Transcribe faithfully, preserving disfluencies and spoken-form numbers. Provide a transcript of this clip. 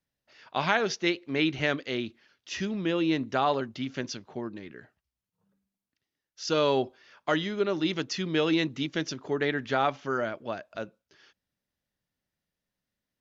Ohio State made him a two million dollars defensive coordinator. So are you going to leave a two million dollars defensive coordinator job for a, what, a